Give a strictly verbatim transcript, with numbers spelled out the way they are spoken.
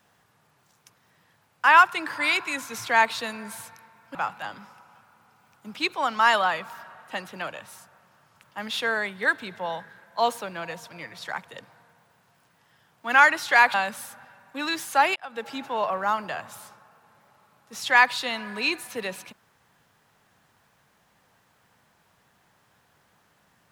I often create these distractions about them, and people in my life tend to notice. I'm sure your people also notice when you're distracted. When our distraction us, we lose sight of the people around us. Distraction leads to disconnection.